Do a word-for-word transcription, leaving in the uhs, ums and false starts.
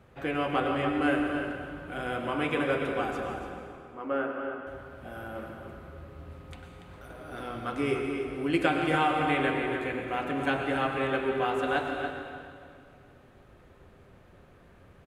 වෙනවා පළමුවෙන්ම මම ඉගෙන ගත්ත පාසල. මම මගේ මූලික අධ්‍යාපනය ලැබුණේ කියන්නේ ප්‍රාථමික අධ්‍යාපනය ලැබුණු පාසලත්